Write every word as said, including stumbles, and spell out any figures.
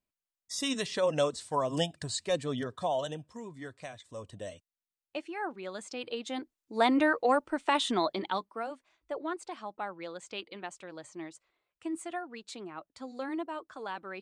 See the show notes for a link to schedule your call and improve your cash flow today. If you're a real estate agent, lender, or professional in Elk Grove that wants to help our real estate investor listeners, consider reaching out to learn about collaboration